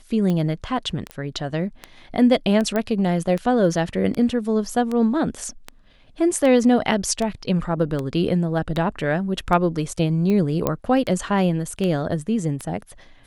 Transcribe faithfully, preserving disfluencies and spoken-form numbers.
feeling an attachment for each other, and that ants recognize their fellows after an interval of several months. Hence there is no abstract improbability in the Lepidoptera, which probably stand nearly or quite as high in the scale as these insects,